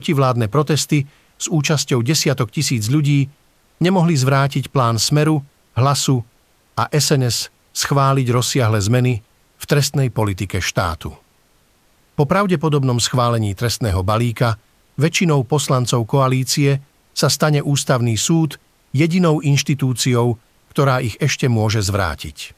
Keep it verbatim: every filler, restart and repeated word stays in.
protivládne protesty s účasťou desiatok tisíc ľudí nemohli zvrátiť plán Smeru, Hlasu a es en es schváliť rozsiahle zmeny v trestnej politike štátu. Po pravdepodobnom schválení trestného balíka väčšinou poslancov koalície sa stane ústavný súd jedinou inštitúciou, ktorá ich ešte môže zvrátiť.